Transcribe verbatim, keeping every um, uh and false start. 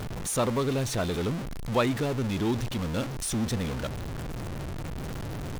സർവകലാശാലകളും വൈകാതെ നിരോധിക്കുമെന്ന് സൂചനയുണ്ട്.